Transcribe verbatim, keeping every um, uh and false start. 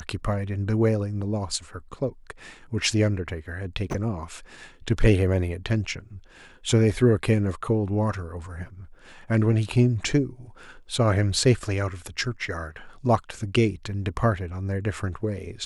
occupied in bewailing the loss of her cloak, which the undertaker had taken off, to pay him any attention, so they threw a can of cold water over him, and when he came to, saw him safely out of the churchyard, locked the gate, and departed on their different ways.